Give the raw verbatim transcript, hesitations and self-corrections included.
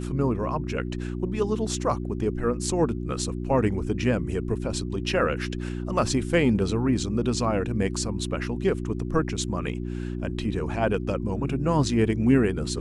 familiar object would be a little struck with the apparent sordidness of parting with a gem he had professedly cherished, unless he feigned as a reason the desire to make some special gift with the purchase money, and Tito had at that moment a nauseating weariness of